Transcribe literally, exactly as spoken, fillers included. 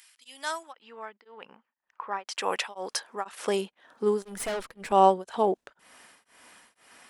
"Do you know what you are doing?" cried George Holt, roughly, losing self-control with hope.